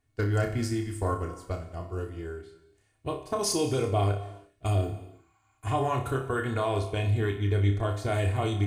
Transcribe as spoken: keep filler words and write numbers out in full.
W I P Z before, but it's been a number of years. Well, tell us a little bit about uh, how long Kurt Bergendahl has been here at U W Parkside, how you